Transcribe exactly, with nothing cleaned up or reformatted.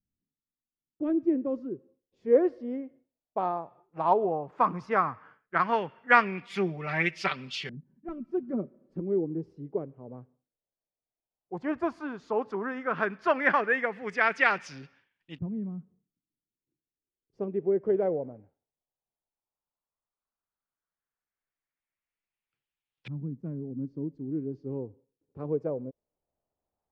关键都是学习把老我放下，然后让主来掌权，让这个成为我们的习惯，好吗？我觉得这是守主日一个很重要的一个附加价值，你同意吗？上帝不会亏待我们，他会在我们守主日的时候，他会在我们